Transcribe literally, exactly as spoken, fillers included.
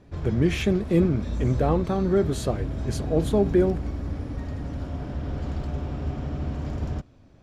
The Mission Inn in downtown Riverside is also built